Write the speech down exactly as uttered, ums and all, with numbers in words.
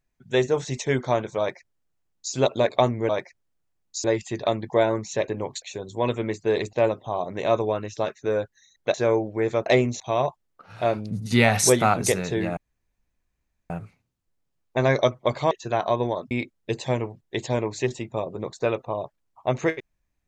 there's obviously two kind of like sl like unre like slated underground sector Knox sections. One of them is the is Della part, and the other one is like the the Excel River Ains part, um, Yes, where you can that's get it. to. Yeah. And I, I I can't get to that other one, the Eternal Eternal City part, the Noxtella part. I'm pretty